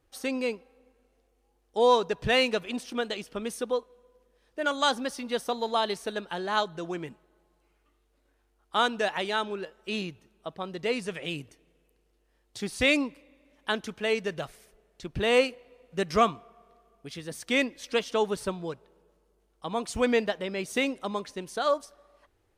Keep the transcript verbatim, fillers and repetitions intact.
singing or the playing of instrument that is permissible, then Allah's Messenger sallallahu alaihi wasallam allowed the women on the Ayamul Eid, upon the days of Eid, to sing and to play the daf, to play the drum, which is a skin stretched over some wood. Amongst women that they may sing amongst themselves